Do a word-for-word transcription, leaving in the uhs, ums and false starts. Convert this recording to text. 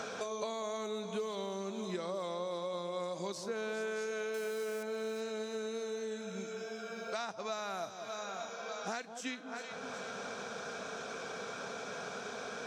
آل جان یا حسین. به به هرچی